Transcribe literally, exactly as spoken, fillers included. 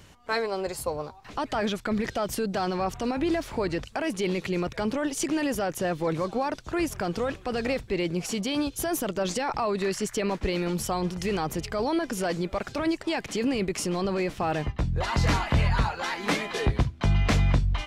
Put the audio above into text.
правильно нарисовано. А также в комплектацию данного автомобиля входит раздельный климат-контроль, сигнализация Volvo Guard, круиз-контроль, подогрев передних сидений, сенсор дождя, аудиосистема премиум саунд, двенадцать колонок, задний парктроник и активные биксеноновые фары.